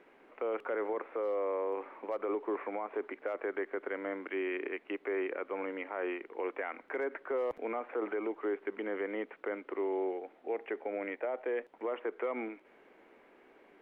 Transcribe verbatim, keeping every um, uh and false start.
care vor să vadă lucruri frumoase pictate de către membrii echipei a domnului Mihai Oltean. Cred că un astfel de lucru este binevenit pentru orice comunitate. Vă așteptăm